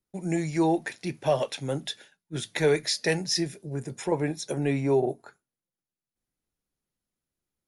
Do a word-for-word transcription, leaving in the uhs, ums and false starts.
New York Department was coextensive with the province of New York.